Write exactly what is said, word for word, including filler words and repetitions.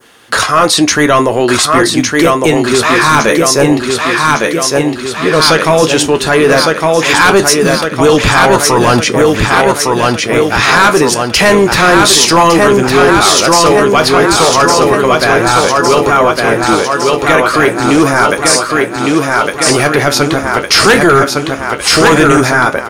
Concentrate on the Holy Spirit. You get on the Holy Spirit. Habits and habits, and you know, psychologists will tell you that habits eat willpower for lunch. Willpower for lunch. A habit is ten times stronger than willpower. That's why it's so hard to overcome bad habits. Willpower can't do it. You got to create new habits. You got to create new habits, and you have to have some type of a trigger for the new habit.